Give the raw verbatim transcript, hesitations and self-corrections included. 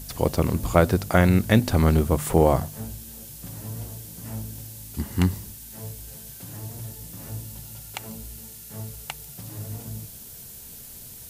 Transportern und bereitet ein Enter-Manöver vor. Mhm.